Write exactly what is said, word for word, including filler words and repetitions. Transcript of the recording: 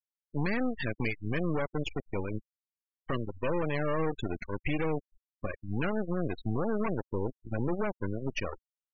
Men have made many weapons for killing, from the bow and arrow to the torpedo, but none of them is more wonderful than the weapon of the joke.